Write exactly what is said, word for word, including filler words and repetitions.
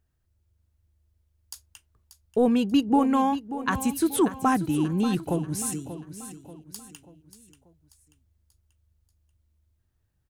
Omi gbígbóná àti tútù pàdé ní ìkọlùsí.